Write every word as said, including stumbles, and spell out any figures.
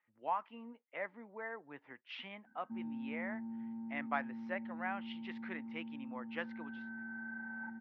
walking everywhere with her chin up in the air, and by the second round, she just couldn't take anymore. Jessica would just